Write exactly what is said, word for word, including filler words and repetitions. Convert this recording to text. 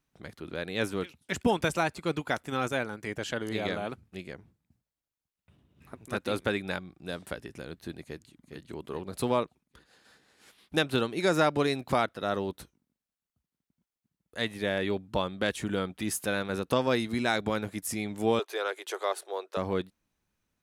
meg tud verni. Ez volt... És pont ezt látjuk a Ducatinál az ellentétes előjellel. Igen, igen. Hát, Tehát az pedig nem, nem feltétlenül tűnik egy, egy jó dolognak. Szóval nem tudom, igazából én Quartararót egyre jobban becsülöm, tisztelem. Ez a tavalyi világbajnoki cím volt olyan, aki csak azt mondta, hogy